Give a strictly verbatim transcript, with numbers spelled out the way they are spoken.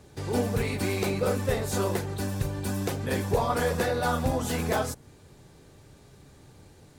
Un brivido intenso nel cuore della musica.